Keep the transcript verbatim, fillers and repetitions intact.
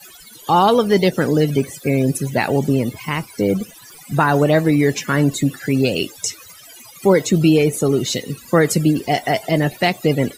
all of the different lived experiences that will be impacted by whatever you're trying to create for it to be a solution, for it to be a, a, an effective and